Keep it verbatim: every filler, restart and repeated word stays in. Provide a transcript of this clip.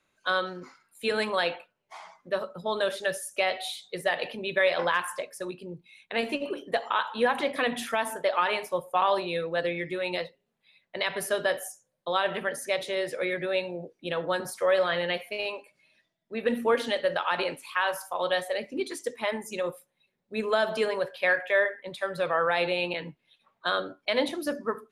um, feeling like the whole notion of sketch is that it can be very elastic. So we can, and I think we, the, uh, you have to kind of trust that the audience will follow you, whether you're doing a, an episode that's a lot of different sketches or you're doing, you know, one storyline. And I think we've been fortunate that the audience has followed us. And I think it just depends, you know, if we love dealing with character in terms of our writing and, um, and in terms of